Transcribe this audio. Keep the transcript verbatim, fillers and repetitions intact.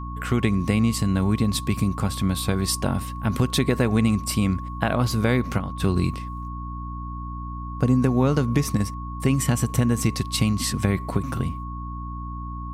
recruiting Danish and Norwegian-speaking customer service staff and put together a winning team that I was very proud to lead. But in the world of business, things has a tendency to change very quickly.